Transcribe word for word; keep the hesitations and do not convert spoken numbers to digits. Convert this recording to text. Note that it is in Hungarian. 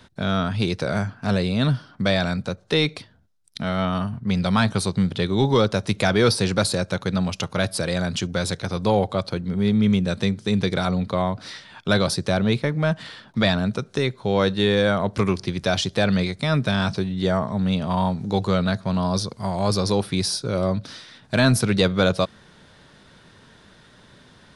hét elején bejelentették, mind a Microsoft, mind pedig a Google, tehát így kb. Össze is beszéltek, hogy na most akkor egyszer jelentsük be ezeket a dolgokat, hogy mi, mi mindent integrálunk a legacy termékekbe. Bejelentették, hogy a produktivitási termékeken, tehát hogy ugye ami a Google-nek van az az, az Office rendszer, ugye bele